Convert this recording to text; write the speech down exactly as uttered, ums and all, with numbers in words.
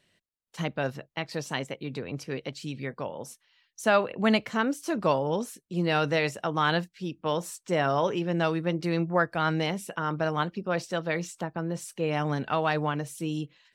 type of exercise that you're doing to achieve your goals. So when it comes to goals, you know, there's a lot of people still, even though we've been doing work on this, um, but a lot of people are still very stuck on the scale and, oh, I want to see